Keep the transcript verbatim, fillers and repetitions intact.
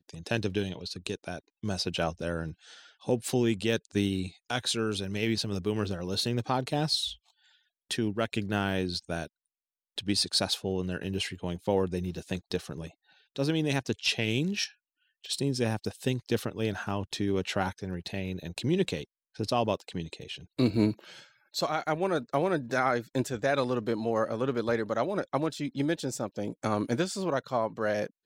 The intent of doing it was to get that message out there and hopefully get the Xers and maybe some of the boomers that are listening to podcasts to recognize that to be successful in their industry going forward, they need to think differently. Doesn't mean they have to change, just means they have to think differently in how to attract and retain and communicate. So it's all about the communication. Mm-hmm. So I want to I want to dive into that a little bit more a little bit later, but I want to I want you you mentioned something, um, and this is what I call, Brad,